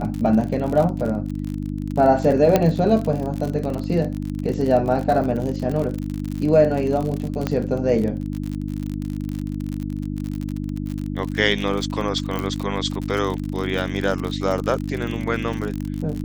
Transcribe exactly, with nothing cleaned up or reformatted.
bandas que nombramos, pero para ser de Venezuela pues es bastante conocida, que se llama Caramelos de Cianuro. Y bueno, he ido a muchos conciertos de ellos. Ok, no los conozco, no los conozco, pero podría mirarlos. La verdad, tienen un buen nombre.